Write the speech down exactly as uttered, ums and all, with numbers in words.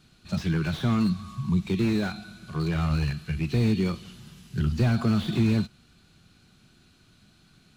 Esta celebración muy querida, rodeado del presbiterio, de los diáconos y del